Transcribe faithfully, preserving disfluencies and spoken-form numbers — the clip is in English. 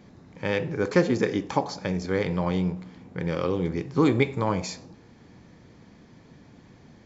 And the catch is that it talks and it's very annoying when you're alone with it so it make noise